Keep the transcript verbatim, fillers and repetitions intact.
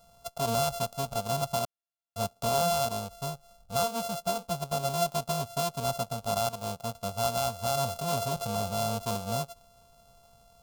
começa a ter problemas para retorno, mas esses pontos de melhoria que eu tenho feito nessa temporada do Enquanto Casal, já nas duas últimas, né, infelizmente,